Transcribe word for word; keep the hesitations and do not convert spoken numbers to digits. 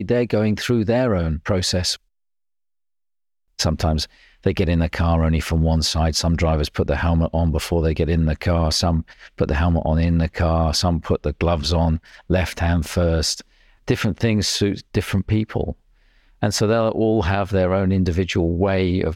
they're going through their own process. Sometimes they get in the car only from one side. Some drivers put the helmet on before they get in the car. Some put the helmet on in the car. Some put the gloves on left hand first. Different things suit different people. And so they'll all have their own individual way of